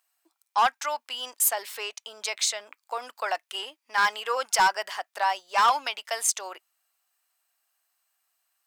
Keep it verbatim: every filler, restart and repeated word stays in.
atropine sulphate injection ಕೊಂಡ್ಕೊಳಕ್ಕೆ ನಾನಿರೋ ಜಾಗದ ಹತ್ರ ಯಾವ ಮೆಡಿಕಲ್ ಸ್ಟೋರ್